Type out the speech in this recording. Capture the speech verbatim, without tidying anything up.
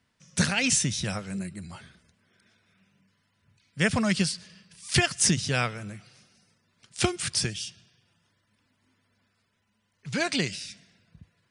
dreißig Jahre in der Gemeinde? Wer von euch ist vierzig Jahre in der Gemeinde? fünfzig? Wirklich?